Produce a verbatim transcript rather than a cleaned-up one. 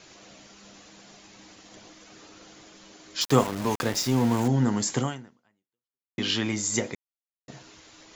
Что он был красивым и умным и стройным, а не железякой.